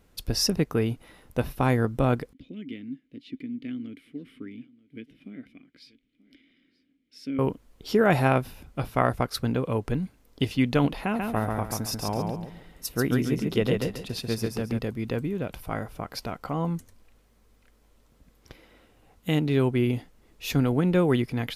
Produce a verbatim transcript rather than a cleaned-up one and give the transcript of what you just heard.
specifically the Firebug plugin that you can download for free with Firefox. So here I have a Firefox window open. If you don't have, have Firefox, Firefox installed, installed, it's very, it's very easy, easy to get, get it. it. Just, Just visit w w w dot firefox dot com. And it will be shown a window where you can actually